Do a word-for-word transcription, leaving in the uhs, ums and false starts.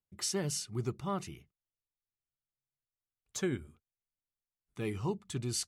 Success with the party. two. They hope to discuss